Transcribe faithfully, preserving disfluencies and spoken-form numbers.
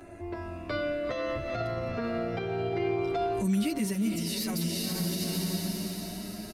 Au milieu des années dix-huit cent dix.